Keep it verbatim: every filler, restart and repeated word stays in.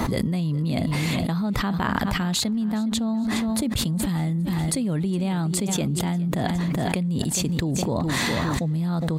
的那一面，然后他把他生命当中最平凡、最有力量、最简单的跟你一起度过。我们要多